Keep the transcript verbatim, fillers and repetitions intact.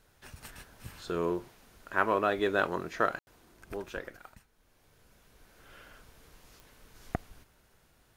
So how about I give that one a try? We'll check it out.